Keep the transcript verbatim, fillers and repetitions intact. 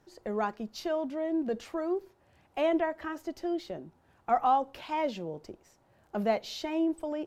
Iraqi children, the truth, and our Constitution are all casualties of that shamefully